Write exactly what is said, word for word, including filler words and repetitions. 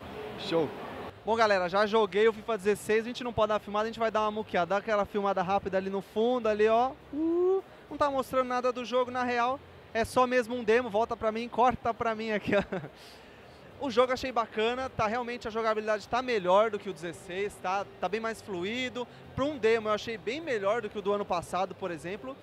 Show. Bom, galera, já joguei o FIFA dezesseis, a gente não pode dar uma filmada, a gente vai dar uma muqueada, dar aquela filmada rápida ali no fundo, ali, ó. Uh, não tá mostrando nada do jogo, na real, é só mesmo um demo, volta pra mim, corta pra mim aqui, ó. O jogo achei bacana, tá, realmente a jogabilidade tá melhor do que o dezesseis, tá, tá bem mais fluido. Para um demo eu achei bem melhor do que o do ano passado, por exemplo.